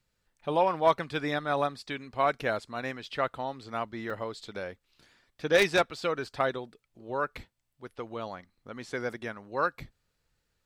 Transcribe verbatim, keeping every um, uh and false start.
Hello and welcome to the M L M Student Podcast. My name is Chuck Holmes and I'll be your host today. Today's episode is titled Work with the Willing. Let me say that again. Work